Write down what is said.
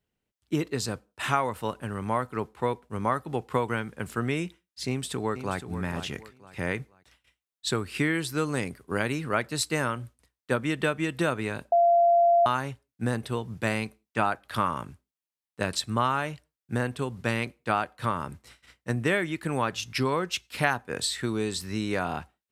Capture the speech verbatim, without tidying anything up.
It is a powerful and remarkable pro remarkable program, and for me, seems to work, seems like, to work magic, like magic, okay? So here's the link. Ready? Write this down. w w w dot my mental bank dot com. That's my mental bank dot com. And there you can watch George Kappas, who is the uh,